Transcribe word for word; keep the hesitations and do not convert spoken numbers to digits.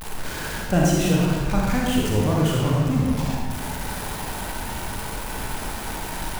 但其实他开始走道的时候并不好。